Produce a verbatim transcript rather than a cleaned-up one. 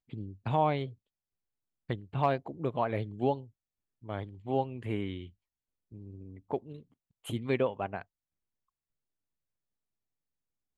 Hình thoi, hình thoi cũng được gọi là hình vuông, mà hình vuông thì ừm, cũng chín mươi độ bạn ạ.